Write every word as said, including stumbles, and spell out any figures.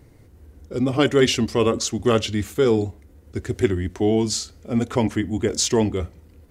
And the hydration products will gradually fill the capillary pores and the concrete will get stronger.